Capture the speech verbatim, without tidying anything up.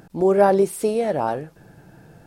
moraliserar